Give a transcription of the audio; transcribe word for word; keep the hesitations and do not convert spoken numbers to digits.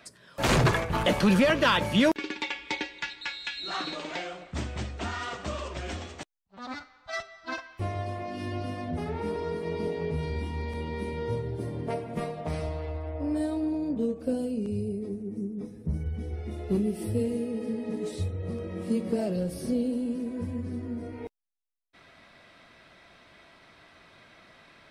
É tudo verdade, viu? Meu mundo caiu e me fez ficar assim.